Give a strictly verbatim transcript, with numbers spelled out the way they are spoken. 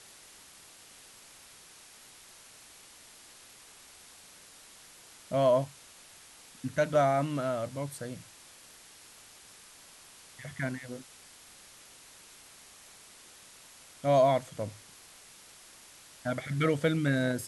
اه اه. انتاج عام أربعة وتسعين. بيحكي عن ايه بقى؟ اه اه، عارفه طبعا. انا بحب له فيلم